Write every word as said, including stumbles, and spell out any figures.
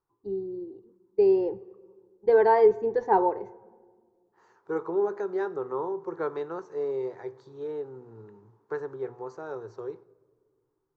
y de, de verdad de distintos sabores. Pero cómo va cambiando, ¿no? Porque al menos eh, aquí en, pues en Villahermosa, de donde soy,